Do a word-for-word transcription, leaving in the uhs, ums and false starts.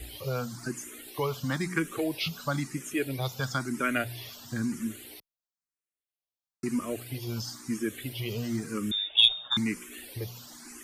äh, als Golf Medical Coach qualifiziert und hast deshalb in deiner ähm, eben auch dieses diese P G A ähm, Klinik mit